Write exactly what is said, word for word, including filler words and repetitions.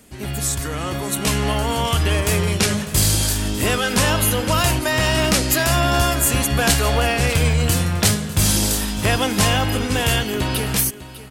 If the struggles one more day, heaven helps the white man who turns his back away. Heaven help the man who gets